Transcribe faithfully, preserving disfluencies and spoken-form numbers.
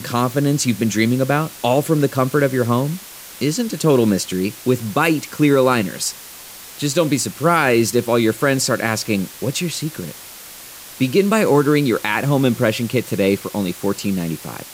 confidence you've been dreaming about, all from the comfort of your home, isn't a total mystery with Byte clear aligners. Just don't be surprised if all your friends start asking, what's your secret? Begin by ordering your at-home impression kit today for only fourteen ninety-five.